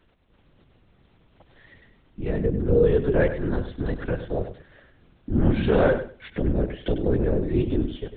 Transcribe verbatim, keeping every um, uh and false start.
Я люблю играть на Microsoft, но жаль, что мы с тобой не увидимся.